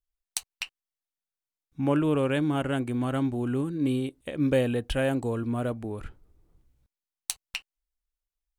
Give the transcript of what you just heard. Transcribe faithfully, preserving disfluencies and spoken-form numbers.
Moluorore mar rangi marambulu ni mbele triangle marabuor